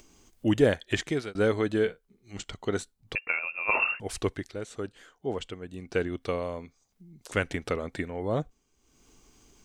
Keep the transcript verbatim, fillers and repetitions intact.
Ugye? És képzeld el, hogy most akkor ez off topic lesz, hogy olvastam egy interjút a Quentin Tarantinoval,